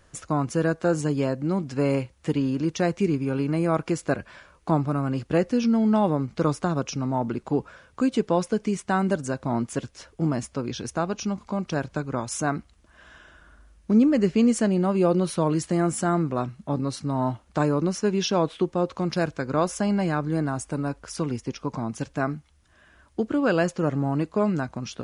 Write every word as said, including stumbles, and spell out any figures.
koncerata za jednu, dve, tri ili četiri violine i orkestar, komponovanih pretežno u novom trostavačnom obliku, koji će postati standard za koncert, umesto višestavačnog koncerta grossa. U njime je definisan i novi odnos solista i ansambla, odnosno taj odnos sve više odstupa od koncerta grossa i najavljuje nastanak solističkog koncerta. Upravo je Lestro Armonico, nakon što